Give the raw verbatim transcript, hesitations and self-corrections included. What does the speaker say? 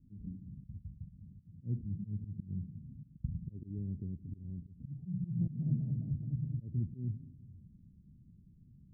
Open, open, open.